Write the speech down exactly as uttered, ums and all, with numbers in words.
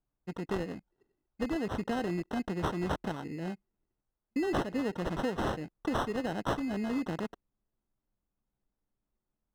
Ripeté, vedeva eccitare ogni tanto le sue mie spalle. Non sapevo cosa fosse. Questi ragazzi mi hanno aiutato a